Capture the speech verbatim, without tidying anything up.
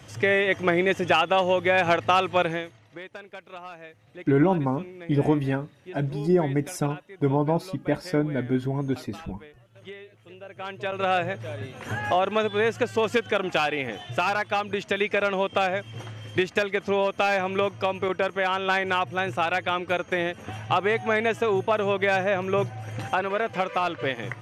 एक महीने से ज़्यादा हो गया, हड़ताल पर हैं, वेतन कट रहा है. Le lendemain, il revient, habillé en médecin, demandant si personne n'a besoin de ses soins. ये सुंदरकांड चल रहा है और मध्य प्रदेश के शोषित कर्मचारी हैं. सारा काम डिजिटलीकरण होता है, डिजिटल के थ्रू होता है. हम लोग कंप्यूटर पे ऑनलाइन ऑफलाइन सारा काम करते हैं. अब एक महीने से ऊपर हो गया है, हम लोग अनवरत हड़ताल पे हैं.